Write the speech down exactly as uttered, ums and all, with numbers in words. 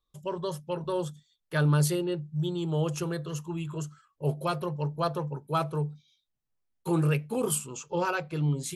por dos por dos que almacenen mínimo ocho metros cúbicos o cuatro por cuatro por cuatro con recursos. Ojalá que el municipio